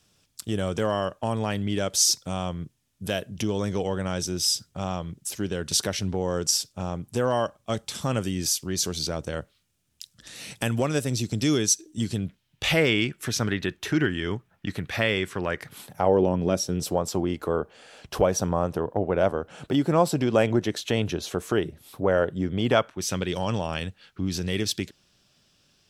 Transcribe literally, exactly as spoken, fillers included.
you know, there are online meetups um, that Duolingo organizes um, through their discussion boards. Um, there are a ton of these resources out there. And one of the things you can do is you can pay for somebody to tutor you. You can pay for like hour-long lessons once a week or twice a month or, or whatever. But you can also do language exchanges for free, where you meet up with somebody online who's a native speaker